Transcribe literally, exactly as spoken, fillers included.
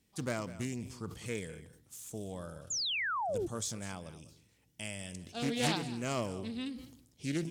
about being prepared for the personality, and oh, he, yeah. he didn't know. Mm-hmm. He didn't.